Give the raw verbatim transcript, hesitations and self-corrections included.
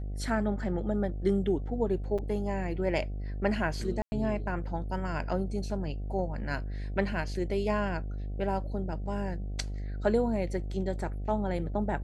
ชานมไข่มุกมันมันดึงดูดผู้บริโภคได้ง่ายด้วยแหละมันหาอืซื้อได้ง่ายตามมท้องตลาดเอาจริงๆสมัยก่อนน่ะมันหาซื้อได้ยากเวลาคนแบบว่าเขาเรียกว่าไงจะกินจะจับต้องอะไรมันต้องแบบ